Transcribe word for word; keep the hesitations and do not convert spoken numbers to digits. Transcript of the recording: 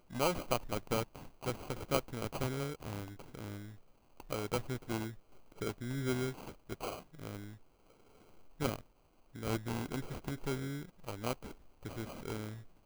no stuff like that, just something like that, and um, I definitely get used to it, um, yeah, maybe interesting to you or not, this is uh,